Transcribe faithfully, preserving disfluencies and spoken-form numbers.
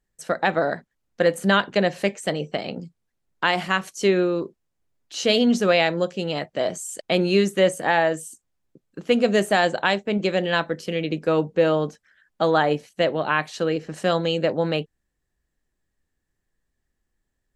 forever, but it's not going to fix anything. I have to change the way I'm looking at this and use this as, think of this as I've been given an opportunity to go build a life that will actually fulfill me, that will make